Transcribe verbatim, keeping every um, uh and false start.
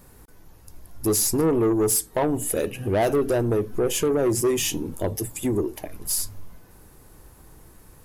The Snurler was pump-fed rather than by pressurization of the fuel tanks.